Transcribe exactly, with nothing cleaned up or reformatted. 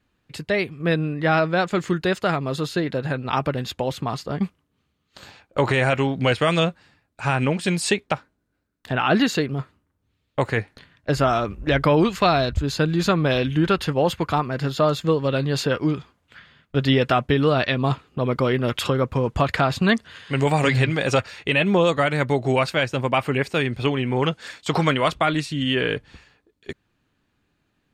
til dag, men jeg har i hvert fald fulgt efter ham og så set, at han arbejder i en sportsmaster, ikke? Okay, har du, må jeg spørge om noget? Har han nogensinde set dig? Han har aldrig set mig. Okay. Altså, jeg går ud fra, at hvis han ligesom uh, lytter til vores program, at han så også ved, hvordan jeg ser ud. Fordi at der er billeder af mig, når man går ind og trykker på podcasten, ikke? Men hvorfor har du ikke henvendt? Altså, en anden måde at gøre det her på kunne også være, i stedet for bare at følge efter en person i en måned, så kunne man jo også bare lige sige... Øh,